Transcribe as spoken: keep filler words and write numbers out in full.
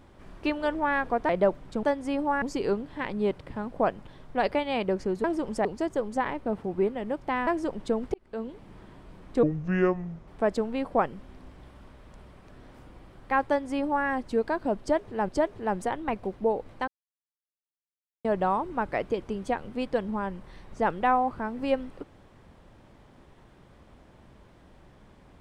Kim ngân hoa có tác độc chống tân di hoa, dị ứng, hạ nhiệt, kháng khuẩn. Loại cây này được sử dụng tác dụng giải rất rộng rãi và phổ biến ở nước ta, tác dụng chống thích ứng, chống viêm và chống vi khuẩn. Cao tân di hoa chứa các hợp chất làm chất làm giãn mạch cục bộ, tăng nhờ đó mà cải thiện tình trạng vi tuần hoàn, giảm đau, kháng viêm.